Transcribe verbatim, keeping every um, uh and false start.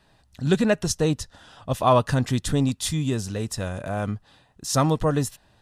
Looking at the state of our country twenty-two years later, um, some will probably